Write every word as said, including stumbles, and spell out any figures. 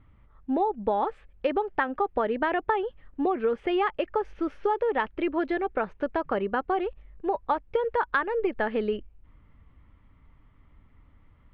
ମୋ ବସ୍ ଏବଂ ତାଙ୍କ ପରିବାର ପାଇଁ ମୋ ରୋଷେଇଆ ଏକ ସୁସ୍ୱାଦୁ ରାତ୍ରିଭୋଜନ ପ୍ରସ୍ତୁତ କରିବା ପରେ ମୁଁ ଅତ୍ୟନ୍ତ ଆନନ୍ଦିତ ହେଲି।